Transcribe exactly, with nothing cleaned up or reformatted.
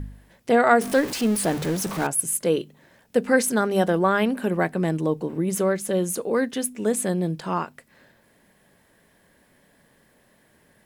There are thirteen centers across the state. The person on the other line could recommend local resources or just listen and talk.